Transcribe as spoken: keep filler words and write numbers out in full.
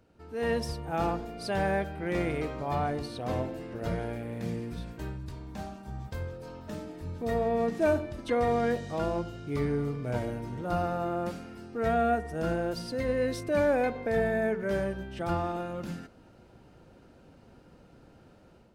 This our sacrifice of praise, for the joy of human love, brother, sister, parent, child,